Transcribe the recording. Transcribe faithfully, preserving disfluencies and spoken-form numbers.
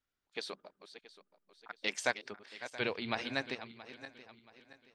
Jesús, exacto. Pero imagínate,